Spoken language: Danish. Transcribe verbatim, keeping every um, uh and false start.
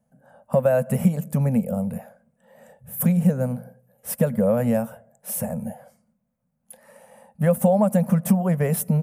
har været det helt dominerende. Friheden skal gøre jer sande. Vi har formet en kultur i Vesten,